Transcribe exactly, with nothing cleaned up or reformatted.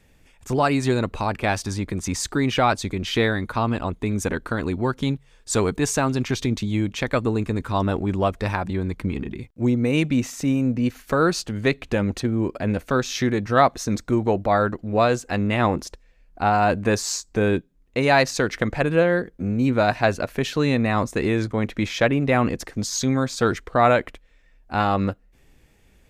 It's a lot easier than a podcast as you can see screenshots, you can share and comment on things that are currently working. So if this sounds interesting to you, check out the link in the comment. We'd love to have you in the community. We may be seeing the first victim to, and the first shoe to drop since Google Bard was announced. Uh, this the A I search competitor, Neeva, has officially announced that it is going to be shutting down its consumer search product. Um,